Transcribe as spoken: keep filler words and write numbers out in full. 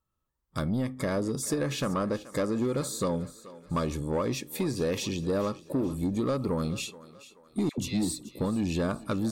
A minha casa será chamada casa de oração, mas vós fizestes dela covil de ladrões. E o disse quando já a